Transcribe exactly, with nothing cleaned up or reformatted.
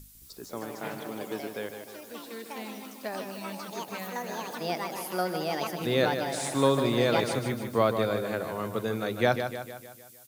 So many times when I visit there. But you were saying that when you went to Japan. Yeah, like slowly, yeah, like some people yeah, brought there. Like slowly, yeah, like some people brought there, like they had an arm, but then like yeah.